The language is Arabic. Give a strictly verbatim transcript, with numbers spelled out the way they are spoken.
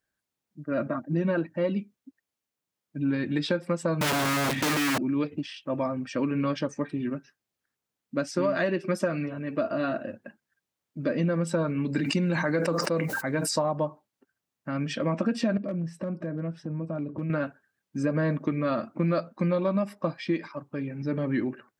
ب بعقلنا الحالي اللي اللي شاف مثلًا الحلو والوِحِش طبعًا مش هاقول إن هو شاف وِحِش بس، بس هو إمم. عِرف مثلًا يعني بقى بقينا مثلًا مُدركين لحاجات أكتر، حاجات صعبة، فمش ما أعتقدش هنبقى بنستمتع بنفس المتعة اللي كنا زمان كنا كنا كنا لا نفقه شيء حرفيًا زي ما بيقولوا.